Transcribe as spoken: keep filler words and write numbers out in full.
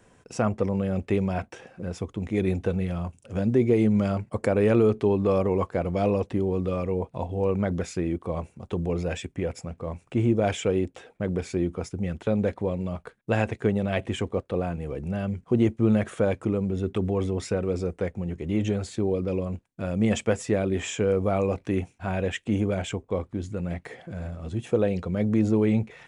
Számtalan olyan témát szoktunk érinteni a vendégeimmel, akár a jelölt oldalról, akár a vállalati oldalról, ahol megbeszéljük a, a toborzási piacnak a kihívásait, megbeszéljük azt, hogy milyen trendek vannak, lehet-e könnyen í té-sokat találni, vagy nem, hogy épülnek fel különböző toborzó szervezetek, mondjuk egy agency oldalon, milyen speciális vállalati há er es kihívásokkal küzdenek az ügyfeleink, a megbízóink,